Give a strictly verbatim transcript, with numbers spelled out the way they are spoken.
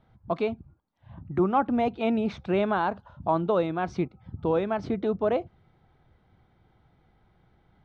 okay do not make any stray mark on the OMR sheet तो OMR sheet ऊपर